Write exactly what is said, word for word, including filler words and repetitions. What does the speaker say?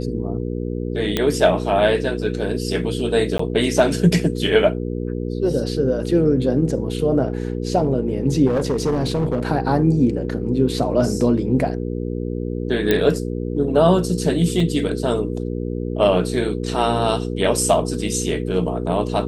是吗？对，有小孩这样子，可能写不出那种悲伤的感觉了。是的，是的，就人怎么说呢？上了年纪，而且现在生活太安逸了，可能就少了很多灵感。对对，而且然后这陈奕迅基本上，呃，就他比较少自己写歌嘛，然后他